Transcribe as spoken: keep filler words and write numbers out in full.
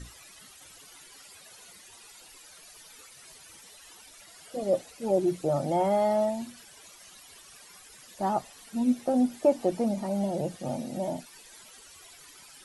そう、そうですよね。いや、本当にチケット手に入らないですもんね。